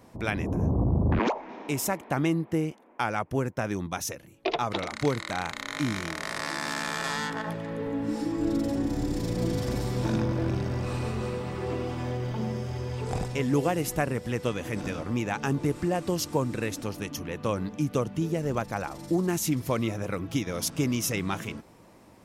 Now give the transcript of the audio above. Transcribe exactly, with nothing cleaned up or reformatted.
Planeta. Exactamente a la puerta de un baserri. Abro la puerta y... El lugar está repleto de gente dormida ante platos con restos de chuletón y tortilla de bacalao. Una sinfonía de ronquidos que ni se imagina.